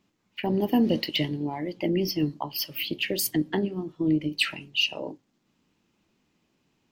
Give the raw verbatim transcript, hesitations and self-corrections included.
From November to January, the museum also features an annual holiday train show.